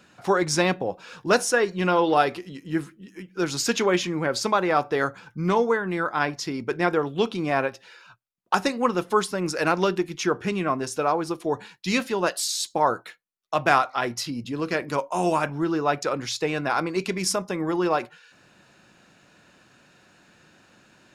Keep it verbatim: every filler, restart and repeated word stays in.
For example, let's say, you know, like you've, you, there's a situation, you have somebody out there nowhere near I T, but now they're looking at it. I think one of the first things, and I'd love to get your opinion on this, that I always look for, do you feel that spark about I T? Do you look at it and go, oh, I'd really like to understand that? I mean, it could be something really like,